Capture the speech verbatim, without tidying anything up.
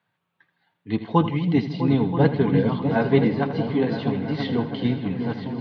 Les produits destinés aux bateleurs avaient les articulations disloquées d'une façon